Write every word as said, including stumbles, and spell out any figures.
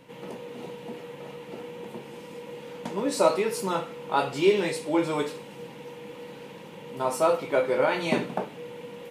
Ну и, соответственно, отдельно использовать насадки, как и ранее,